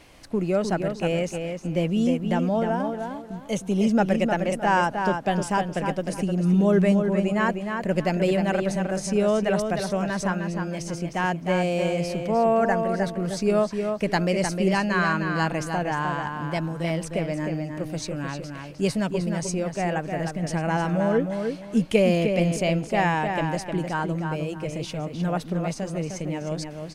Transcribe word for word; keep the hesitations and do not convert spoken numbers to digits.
curiosa, curiosa perquè és, és de vi, de, vi, de moda, de moda estilisme, estilisme perquè també està tot pensat, tot perquè tot estigui tot molt ben coordinat, coordinat, però que també hi ha una representació de les persones amb necessitat de suport, amb risc d'exclusió, que també desfilen amb la resta de, de models que venen professionals. I és una combinació que la veritat és que ens agrada molt i que pensem que, que hem d'explicar d'on ve i que és això, noves promeses de dissenyadors.